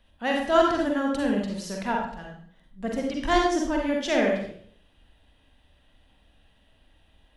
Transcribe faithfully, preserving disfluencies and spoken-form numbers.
I have thought of an alternative, Sir Captain, but it depends upon your charity.